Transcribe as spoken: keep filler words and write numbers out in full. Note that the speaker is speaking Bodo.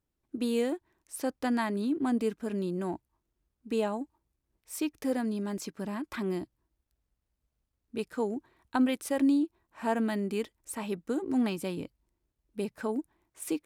बेयो सटनानि मन्दिरफोरनि न', बेयाव सिख धोरोमनि मानसिफोरा थाङो। बेखौ अमृतसरनि हर मन्दिर साहिबबो बुंनाय जायो, बेखौ सिख